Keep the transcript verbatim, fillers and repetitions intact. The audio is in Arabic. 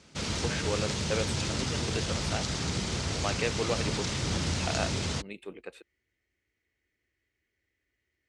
تخش ولا تتابع السوشيال ميديا لمده ثمان ساعات، وبعد كده كل واحد يخش يحقق امنيته اللي كانت في